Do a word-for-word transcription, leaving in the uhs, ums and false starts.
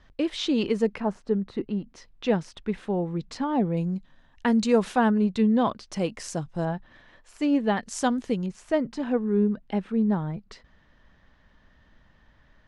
If she is accustomed to eat just before retiring, and your family do not take supper, see that something is sent to her room every night.